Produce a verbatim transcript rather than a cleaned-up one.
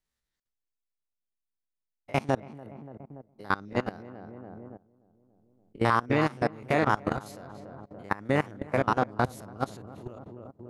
احنا يا عمنا يا عمنا احنا بنتكلم عن منافسة، يا عمنا احنا بنتكلم على منافسة منافسة بطولة.